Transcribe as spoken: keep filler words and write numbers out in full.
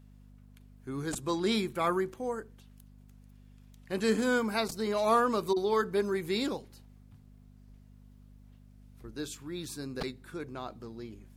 Who has believed our report? And to whom has the arm of the Lord been revealed? For this reason they could not believe.